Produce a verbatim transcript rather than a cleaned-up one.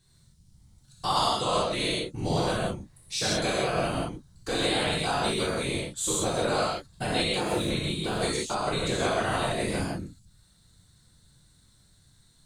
ਆਮ ਤੌਰ ਤੇ ਮੋਹਨਮ, ਸ਼ੰਕਰਵਰਨਮ, ਕਲਿਆਣੀ ਆਦਿ ਵਰਗੇ ਸੁਖਦ ਰਾਗ ਅਨੇਕਾਂ ਫਿਲਮੀ ਗੀਤਾਂ ਵਿੱਚ ਆਪਣੀ ਜਗ੍ਹਾ ਬਣਾ ਲੈਂਦੇ ਹਨ।